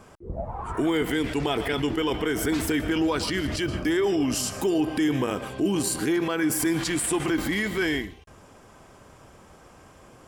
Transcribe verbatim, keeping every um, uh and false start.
Um evento marcado pela presença e pelo agir de Deus, com o tema Os Remanescentes Sobrevivem.